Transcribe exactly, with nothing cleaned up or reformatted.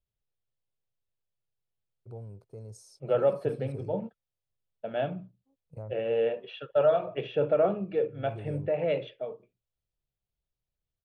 بونج، تنس، حاجات جربت الخفيفة البينج دي. بونج؟ تمام. يعني آه، الشطرنج الشطرنج ما بينج حلو. فهمتهاش قوي.